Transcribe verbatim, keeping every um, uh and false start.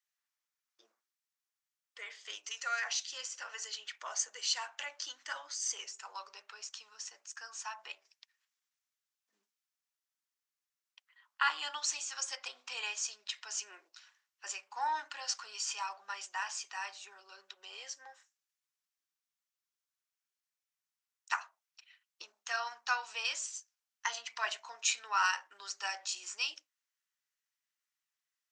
Perfeito. Então eu acho que esse talvez a gente possa deixar para quinta ou sexta, logo depois que você descansar bem. Aí eu não sei se você tem interesse em, tipo assim, fazer compras, conhecer algo mais da cidade de Orlando mesmo. Tá. Então talvez a gente pode continuar nos da Disney.